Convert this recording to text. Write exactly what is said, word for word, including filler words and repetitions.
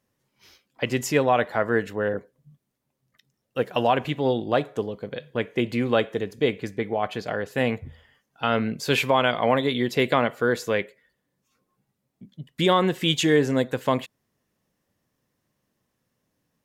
I did see a lot of coverage where like a lot of people like the look of it. Like they do like that it's big because big watches are a thing. Um, so Siobhan, I, I want to get your take on it first. Like beyond the features and like the function.